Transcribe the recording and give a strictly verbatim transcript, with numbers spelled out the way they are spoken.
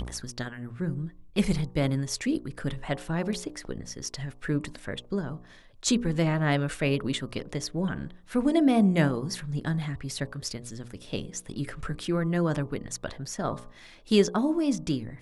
this was done in a room. If it had been in the street, we could have had five or six witnesses to have proved the first blow. Cheaper than I am afraid we shall get this one. For when a man knows, from the unhappy circumstances of the case, that you can procure no other witness but himself, he is always dear,